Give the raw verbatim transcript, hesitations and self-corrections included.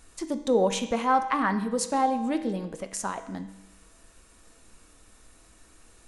To the door she beheld Anne, who was fairly wriggling with excitement.